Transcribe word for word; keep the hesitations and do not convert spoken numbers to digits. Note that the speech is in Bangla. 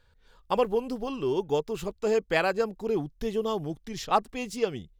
আমার বন্ধু বলল, গত সপ্তাহে প্যারাজাম্প করে উত্তেজনা ও মুক্তির স্বাদ পেয়েছি আমি!